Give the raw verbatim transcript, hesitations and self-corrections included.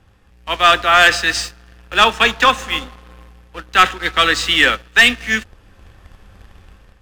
of our diocese, Lau Faitofi o Tatu Ekalesia. Thank you